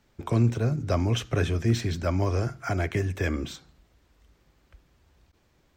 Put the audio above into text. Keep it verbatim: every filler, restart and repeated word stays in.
en contra de molts prejudicis de moda en aquell temps.